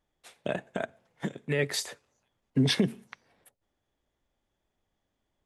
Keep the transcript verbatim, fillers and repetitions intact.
Next.